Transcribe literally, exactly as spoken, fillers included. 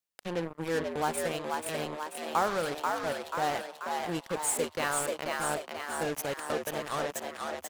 kind of weird blessing in our relationship that we could sit down and have those like open and honest